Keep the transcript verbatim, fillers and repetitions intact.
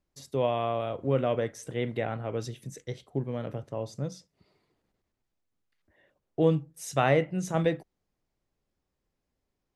Outdoor-Urlaube extrem gern habe. Also ich finde es echt cool, wenn man einfach draußen ist. Und zweitens haben wir